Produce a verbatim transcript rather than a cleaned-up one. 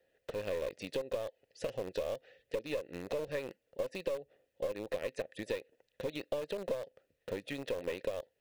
佢係嚟自中國，失控咗，有啲人唔高興。我知道，我了解習主席，佢熱愛中國，佢尊重美國，